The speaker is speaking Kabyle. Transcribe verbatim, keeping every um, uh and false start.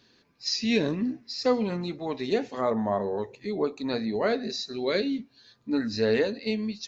Syin, ssawlen i Budyaf ɣer Merruk, iwakken ad yuɣal d aselway n Lezzayer imi ttwaṭṭfen.